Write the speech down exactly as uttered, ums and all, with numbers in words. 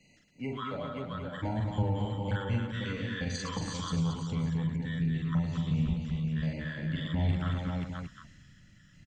Io manco veramente esposto di immagini